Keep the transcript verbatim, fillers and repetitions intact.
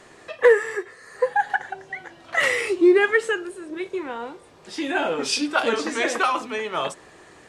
You never said this is Mickey Mouse. She knows. She thought, she, she thought it was Minnie Mouse.